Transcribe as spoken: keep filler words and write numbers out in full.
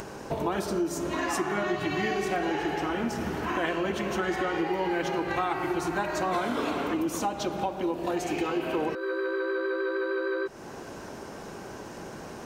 Most of the suburban commuters had electric trains. They had electric trains going to Royal National Park because at that time it was such a popular place to go for.